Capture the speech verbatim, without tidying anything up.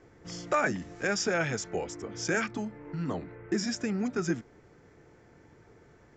Tá aí, essa é a resposta, certo? Não. Existem muitas evidências